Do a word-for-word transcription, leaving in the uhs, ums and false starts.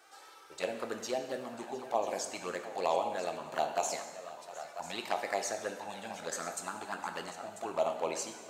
Ujaran kebencian dan mendukung Polres Tidore Kepulauan dalam memberantasnya. Pemilik kafe Kaisar dan pengunjung juga sangat senang dengan adanya kumpul barang polisi